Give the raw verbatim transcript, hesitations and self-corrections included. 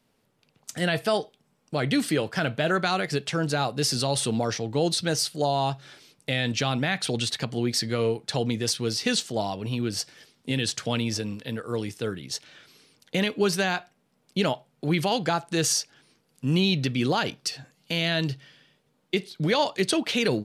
And I felt, well, I do feel kind of better about it because it turns out this is also Marshall Goldsmith's flaw. And John Maxwell just a couple of weeks ago told me this was his flaw when he was in his twenties and, and early thirties. And it was that, you know, we've all got this need to be liked. And it's we all it's okay to